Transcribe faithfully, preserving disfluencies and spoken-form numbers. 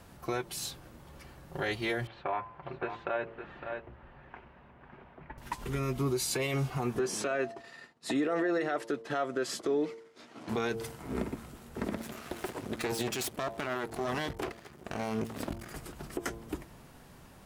clips right here. So on this side, this side. We're gonna do the same on this side. So you don't really have to have this tool, but because you just pop it on a corner and